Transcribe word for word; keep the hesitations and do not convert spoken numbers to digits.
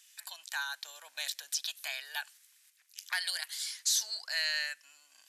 raccontato Roberto Zichettella. Allora, su eh,